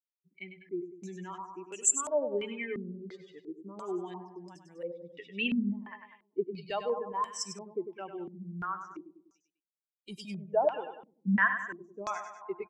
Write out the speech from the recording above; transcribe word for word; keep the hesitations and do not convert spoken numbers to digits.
increased luminosity, but it's not a linear relationship. It's not a one-to-one relationship, meaning that if you double the mass, you don't get double luminosity. If you double mass of the star, if it